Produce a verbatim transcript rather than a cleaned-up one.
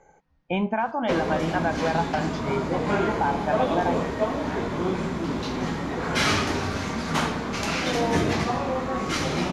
Entrato nella Marina da guerra francese, prese parte alla guerra di